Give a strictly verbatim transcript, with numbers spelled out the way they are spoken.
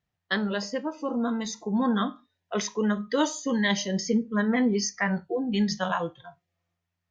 En la seva forma més comuna, els connectors s'uneixen simplement lliscant un dins de l'altre.